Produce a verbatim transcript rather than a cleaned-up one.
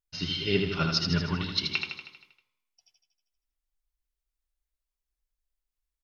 sich ebenfalls in der Politik.